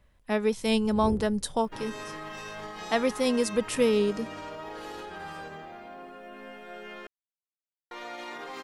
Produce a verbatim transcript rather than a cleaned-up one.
Everything among them talketh, everything is betrayed.